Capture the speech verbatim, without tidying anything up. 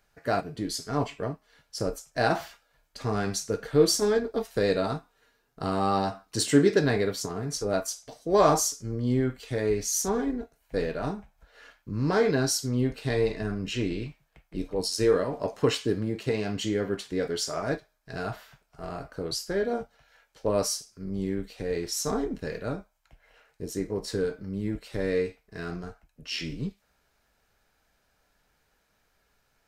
I got to do some algebra. So it's f times the cosine of theta, uh, distribute the negative sign, so that's plus mu k sine theta minus mu k mg equals zero. I'll push the mu k mg over to the other side. F uh, cos theta plus mu k sine theta is equal to mu k mg.